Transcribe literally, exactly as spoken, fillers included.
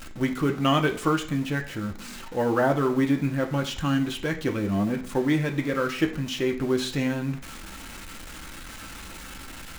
We could not at first conjecture, or rather we didn't have much time to speculate on it, for we had to get our ship in shape to withstand